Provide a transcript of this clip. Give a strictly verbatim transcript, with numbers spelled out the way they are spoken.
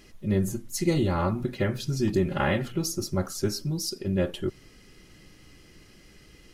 In den siebziger Jahren bekämpfte sie den Einfluss des Marxismus in der Türkei.